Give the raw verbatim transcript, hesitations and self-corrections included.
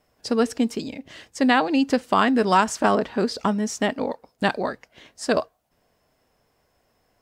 So let's continue. So now we need to find the last valid host on this net network. So